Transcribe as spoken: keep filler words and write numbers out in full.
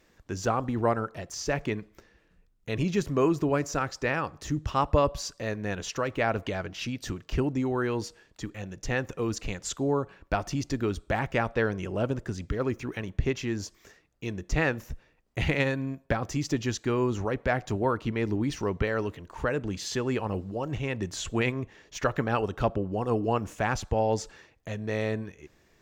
the zombie runner at second, and he just mows the White Sox down. Two pop-ups and then a strikeout of Gavin Sheets, who had killed the Orioles to end the tenth. O's can't score. Bautista goes back out there in the eleventh because he barely threw any pitches in the tenth. And Bautista just goes right back to work. He made Luis Robert look incredibly silly on a one-handed swing, struck him out with a couple one oh one fastballs, and then